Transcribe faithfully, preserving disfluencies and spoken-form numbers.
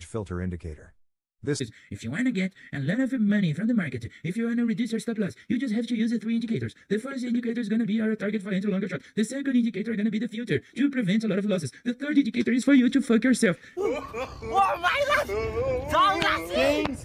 filter indicator. This is if you want to get a lot of money from the market, if you want to reduce your stop loss, you just have to use the three indicators. The first indicator is going to be our target for entry longer shot. The second indicator is going to be the filter to prevent a lot of losses. The third indicator is for you to fuck yourself. Oh my God!